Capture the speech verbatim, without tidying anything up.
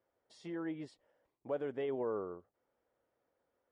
series, whether they were